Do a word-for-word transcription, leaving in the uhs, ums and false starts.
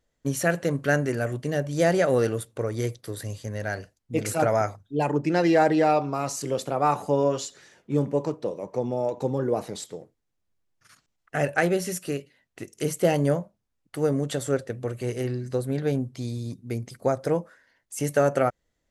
Organizarte en plan de la rutina diaria o de los proyectos en general, de los Exacto. trabajos. La rutina diaria más los trabajos y un poco todo. ¿Cómo, cómo lo haces tú? A ver, hay veces que te- este año tuve mucha suerte porque el dos mil veinte veinticuatro sí estaba trabajando.